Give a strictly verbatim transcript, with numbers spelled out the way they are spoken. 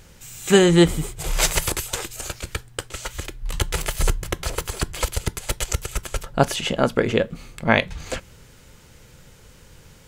That's shit. That's pretty shit. Right.